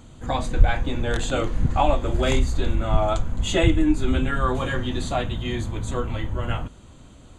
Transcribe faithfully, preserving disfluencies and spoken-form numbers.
across the back end there, so all of the waste and uh, shavings and manure or whatever you decide to use would certainly run out.